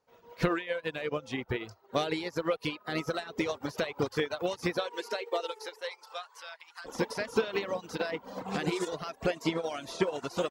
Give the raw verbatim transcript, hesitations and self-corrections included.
career in A one G P. Well, he is a rookie, and he's allowed the odd mistake or two. That was his own mistake by the looks of things, but uh, he had success earlier on today, and he will have plenty more, I'm sure. The sort of